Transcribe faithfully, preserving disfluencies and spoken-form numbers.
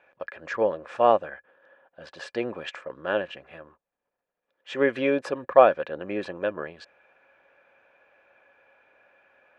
but controlling father, as distinguished from managing him. She reviewed some private and amusing memories.